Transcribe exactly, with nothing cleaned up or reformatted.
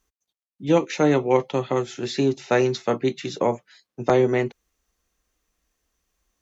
Yorkshire Water has received fines for breaches of environmental